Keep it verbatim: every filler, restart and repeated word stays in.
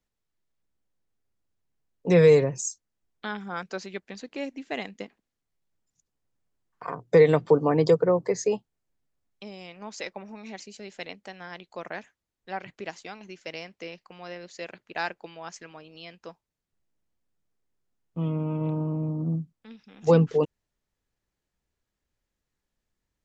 de veras. Ajá, entonces yo pienso que es diferente. Ah, pero en los pulmones yo creo que sí. Eh, no sé, como es un ejercicio diferente nadar y correr. La respiración es diferente, es cómo debe usted respirar, cómo hace el movimiento. Mm, Ujú, sí, buen punto.